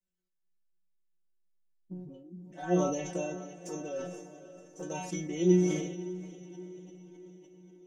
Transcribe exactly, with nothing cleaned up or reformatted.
Uhum. Ah, ela deve estar toda, toda afim dele, porque